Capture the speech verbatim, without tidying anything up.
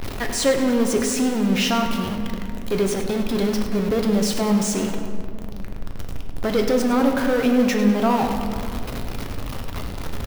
That certainly is exceedingly shocking. It is an impudent, libidinous fantasy. But it does not occur in the dream at all.